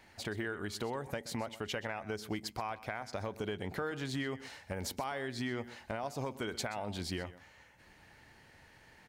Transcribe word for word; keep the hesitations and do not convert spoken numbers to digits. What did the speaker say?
Here at Restore. Thanks so much for checking out this week's podcast. I hope that it encourages you and inspires you, and I also hope that it challenges you.